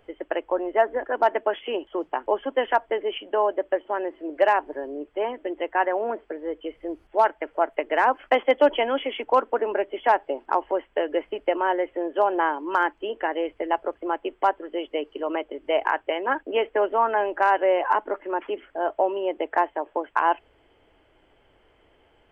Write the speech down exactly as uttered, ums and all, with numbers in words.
Se preconizează că va depăși o sută. o sută șaptezeci și două de persoane sunt grav rănite, printre care unsprezece sunt foarte, foarte grav. Peste tot cenușe și corpuri îmbrățișate au fost găsite, mai ales în zona Mati, care este la aproximativ patruzeci de kilometri de Atena. Este o zonă în care aproximativ o mie de case au fost arse.